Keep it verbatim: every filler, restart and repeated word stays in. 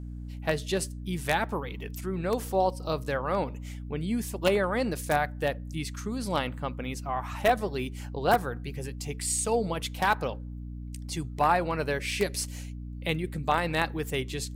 has just evaporated through no fault of their own. When you th- layer in the fact that these cruise line companies are heavily levered because it takes so much capital to buy one of their ships, and you combine that with a just